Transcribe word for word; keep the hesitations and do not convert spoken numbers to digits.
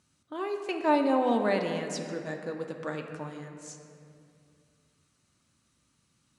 I think I know already, answered Rebecca with a bright glance.